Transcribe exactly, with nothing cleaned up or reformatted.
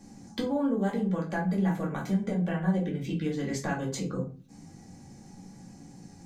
Tuvo un lugar importante en la formación temprana de principios del Estado checo.